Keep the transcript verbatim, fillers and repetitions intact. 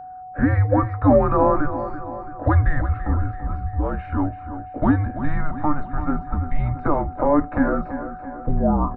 Hey, what's going on? It's Quinn David Furnace. This is my show. Quinn David Furnace presents the Beantown Podcast for